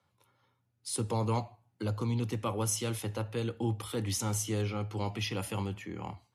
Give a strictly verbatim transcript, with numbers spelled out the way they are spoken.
Cependant, la communauté paroissiale fait appel auprès du Saint-Siège pour empêcher la fermeture.